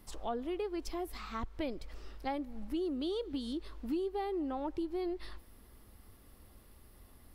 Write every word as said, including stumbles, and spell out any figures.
already which has happened, and we maybe we were not even